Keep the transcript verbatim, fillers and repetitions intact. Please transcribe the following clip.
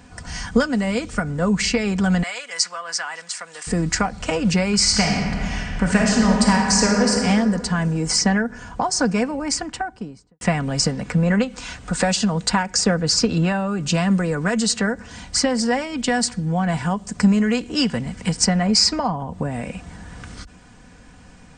Lemonade from No Shade Lemonade, as well as items from the food truck K J's stand. Professional Tax Service and the Time Youth Center also gave away some turkeys to families in the community. Professional Tax Service C E O Jambria Register says they just want to help the community, even if it's in a small way.